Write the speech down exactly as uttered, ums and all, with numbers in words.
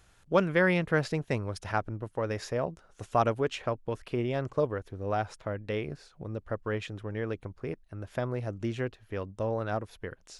One very interesting thing was to happen before they sailed, the thought of which helped both Katie and Clover through the last hard days, when the preparations were nearly complete and the family had leisure to feel dull and out of spirits.